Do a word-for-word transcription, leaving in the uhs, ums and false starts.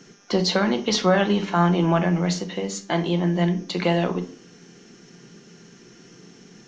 The turnip is rarely found in modern recipes, and even then, together with